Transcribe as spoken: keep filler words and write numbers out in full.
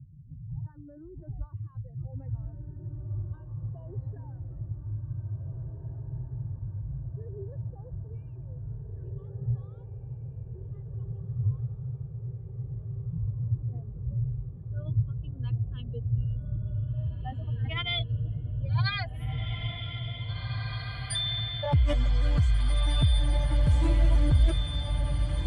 That literally does not happen. Oh my god. I'm so shocked. Dude, he was so sweet. He had a song. He had fucking song. So fucking next time, bitches. Let's get it. Yes.